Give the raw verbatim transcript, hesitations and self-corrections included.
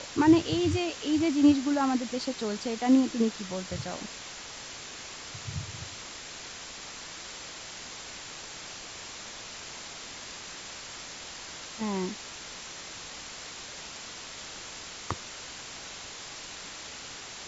মানে এই যে এই যে জিনিসগুলো আমাদের দেশে চলছে, এটা নিয়ে তুমি কি বলতে চাও? হ্যাঁ,